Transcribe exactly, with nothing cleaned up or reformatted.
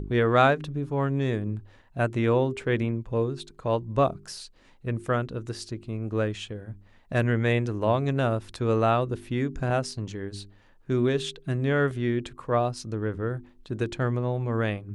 We arrived before noon at the old trading post called Buck's in front of the Stickeen Glacier, and remained long enough to allow the few passengers who wished a nearer view to cross the river to the terminal moraine.